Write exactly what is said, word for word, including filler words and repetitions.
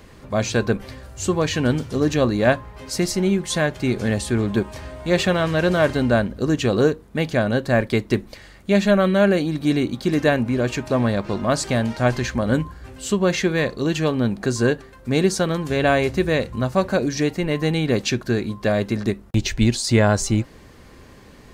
başladı. Subaşının Ilıcalı'ya sesini yükselttiği öne sürüldü. Yaşananların ardından Ilıcalı mekanı terk etti. Yaşananlarla ilgili ikiliden bir açıklama yapılmazken tartışmanın subaşı ve Ilıcalı'nın kızı Melisa'nın velayeti ve nafaka ücreti nedeniyle çıktığı iddia edildi. Hiçbir siyasi